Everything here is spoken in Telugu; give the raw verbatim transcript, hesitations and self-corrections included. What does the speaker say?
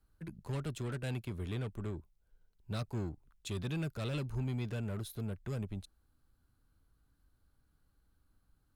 కోట చూడటానికి వెళ్ళినప్పుడు నాకు చెదిరిన కలల భూమి మీద నడుస్తున్నట్టు అనిపించింది.